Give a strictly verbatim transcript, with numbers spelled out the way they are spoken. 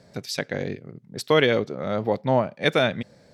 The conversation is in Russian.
Это всякая история, вот. Но это